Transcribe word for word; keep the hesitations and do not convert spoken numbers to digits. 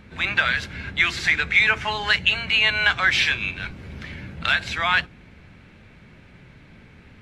windows, you'll see the beautiful Indian Ocean. That's right.